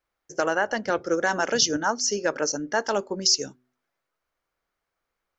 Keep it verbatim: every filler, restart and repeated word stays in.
des de la data en què el programa regional siga presentat a la Comissió.